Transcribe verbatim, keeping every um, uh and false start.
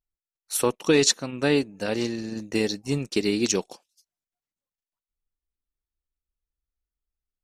Сотко эч кандай далилдердин кереги жок.